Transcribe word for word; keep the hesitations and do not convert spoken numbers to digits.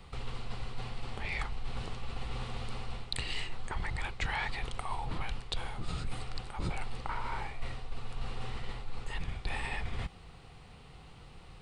Yeah. And we're gonna drag it over to the other eye. And then